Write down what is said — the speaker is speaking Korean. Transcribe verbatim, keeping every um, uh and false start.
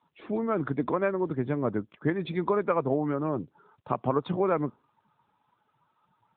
추우면 그때 꺼내는 것도 괜찮은 것 같아요. 괜히 지금 꺼냈다가 더우면은 다 바로 차고 나면